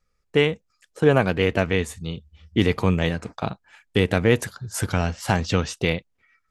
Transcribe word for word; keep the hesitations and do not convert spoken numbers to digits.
で、それをなんかデータベースに入れ込んだりだとか、データベースから参照して、